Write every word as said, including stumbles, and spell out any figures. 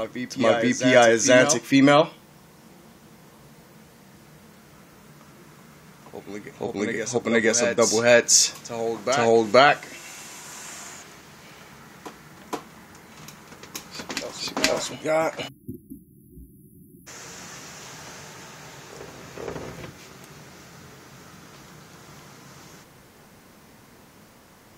My V P I, my V P I is Xantic female. Hoping to get, hoping to get, hoping to get some double heads to hold back. To hold back. Let's see what else we got.